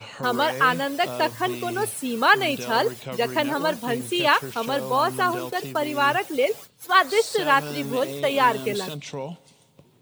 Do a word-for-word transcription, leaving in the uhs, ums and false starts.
हमर आनंदक तखन कोनो सीमा नहि छल जखन हमर भनसिया हमर बॉस आ हुनकर परिवारक लेल स्वादिष्ट रात्रि भोज तैयार केलक।